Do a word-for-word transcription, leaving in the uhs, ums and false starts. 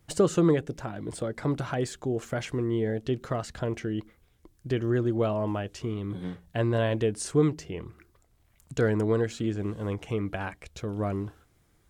still swimming at the time. And so I come to high school freshman year, did cross country, did really well on my team. Mm-hmm. And then I did swim team during the winter season and then came back to run